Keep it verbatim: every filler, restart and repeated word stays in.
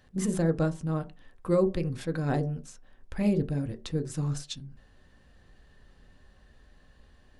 Missus Arbuthnot, groping for guidance, prayed about it to exhaustion.